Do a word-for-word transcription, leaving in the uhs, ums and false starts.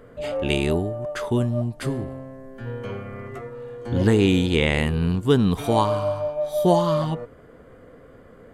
留春住。泪眼问花，花